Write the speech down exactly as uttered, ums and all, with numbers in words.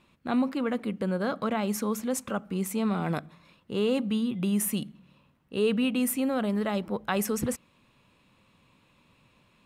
നമുക്കിവിടെ കിട്ടുന്നത് ഒരു isosceles ട്രപ്പീസിയമാണ്. A B D C A B D C എന്ന് പറയുന്നത് ഒരു ഐസോസിലസ്